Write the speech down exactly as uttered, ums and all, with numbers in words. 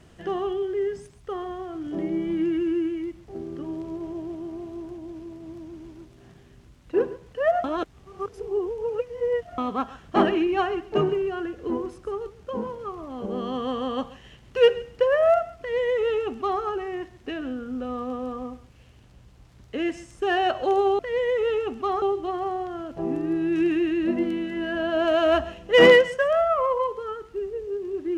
Ai ai tuli oli uskottava, tyttö ei valehtella, esse ole ovat hyviä, esse ovat hyviä.